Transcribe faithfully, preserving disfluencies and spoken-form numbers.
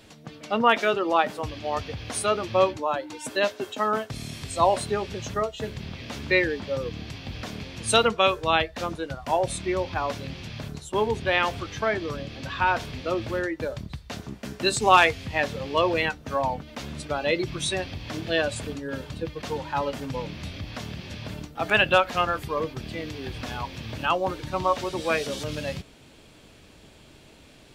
Unlike other lights on the market, the Southern Boat Light is theft deterrent, it's all steel construction, and very durable. The Southern Boat Light comes in an all steel housing, swivels down for trailering and to hide from those wary ducks. This light has a low amp draw. It's about eighty percent less than your typical halogen bulbs. I've been a duck hunter for over ten years now, and I wanted to come up with a way to eliminate